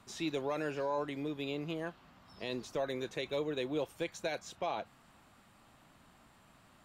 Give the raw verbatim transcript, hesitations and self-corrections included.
See, the runners are already moving in here and starting to take over. They will fix that spot.